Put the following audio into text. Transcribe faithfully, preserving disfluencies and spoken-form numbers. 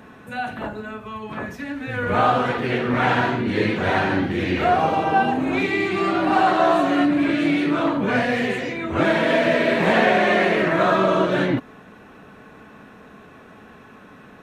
The hell of a way to be rollicking Randy Dandy. Oh, evil was an evil way, way, hey, rolling.